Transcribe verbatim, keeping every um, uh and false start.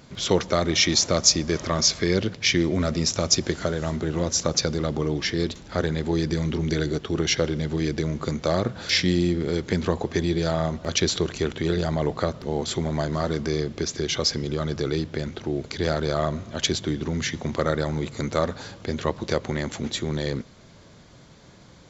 sortare și stații de transfer și una din stații pe care l-am preluat, stația de la Bălăușeri, are nevoie de un drum de legătură și are nevoie de un cântar și pentru acoperirea acestor cheltuieli am alocat o sumă mai mare de peste șase milioane de lei pentru crearea acestui drum și cumpărarea unui cântar pentru a putea pune în funcțiune